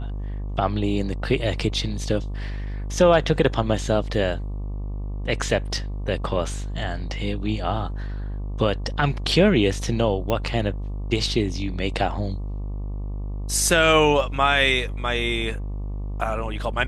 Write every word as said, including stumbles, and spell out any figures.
family in the uh, kitchen and stuff. So I took it upon myself to accept the course, and here we are. But I'm curious to know what kind of dishes you make at home. So my my I don't know what you call it, my